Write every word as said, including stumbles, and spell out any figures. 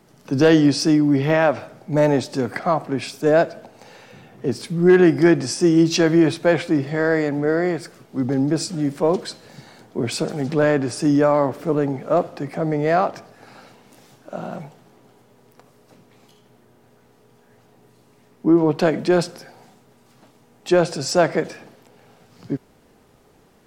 Today, you see, we have managed to accomplish that. It's really good to see each of you, especially Harry and Mary. It's, we've been missing you folks. We're certainly glad to see y'all filling up to coming out. Uh, we will take just, just a second